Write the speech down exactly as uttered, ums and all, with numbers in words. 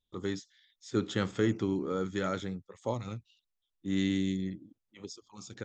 outra vez se eu tinha feito eh, viagem para fora, né? E, e você falou essa